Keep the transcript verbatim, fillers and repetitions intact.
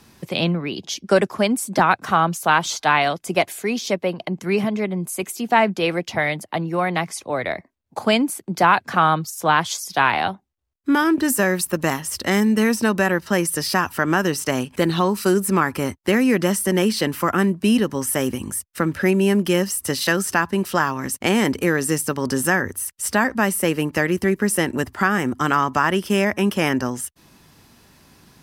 within reach. Go to quince.com slash style to get free shipping and three sixty-five day returns on your next order. Quince.com slash style. Mom deserves the best, and there's no better place to shop for Mother's Day than Whole Foods Market. They're your destination for unbeatable savings, from premium gifts to show-stopping flowers and irresistible desserts. Start by saving thirty-three percent with Prime on all body care and candles.